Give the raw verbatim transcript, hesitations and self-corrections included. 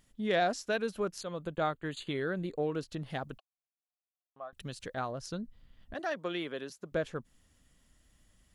Yes, that is what some of the doctors here in the oldest inhabitant remarked, Mister Allison, and I believe it is the better.